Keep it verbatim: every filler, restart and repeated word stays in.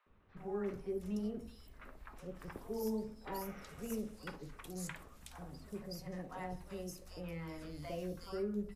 voor the meat with the school last week, with the school um, superintendent last week, and they approved